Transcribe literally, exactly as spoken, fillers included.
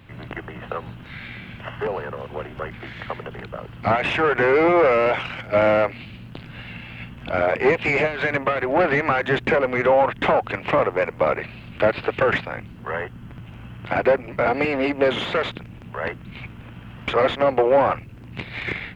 You can give me some fill-in on what he might be coming to me about. I sure do. Uh, uh, uh, if he has anybody with him, I just tell him we don't want to talk in front of anybody. That's the first thing. Right. I doesn't. I mean, even as assistant. Right. So that's number one.